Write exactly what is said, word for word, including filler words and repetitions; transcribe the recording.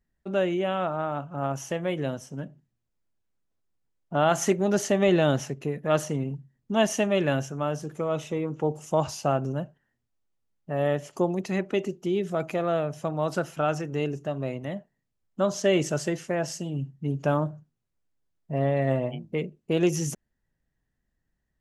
daí a, a, a semelhança, né? A segunda semelhança, que assim, não é semelhança, mas o que eu achei um pouco forçado, né? É, ficou muito repetitivo aquela famosa frase dele também, né? Não sei, só sei que foi assim. Então, é, e- eles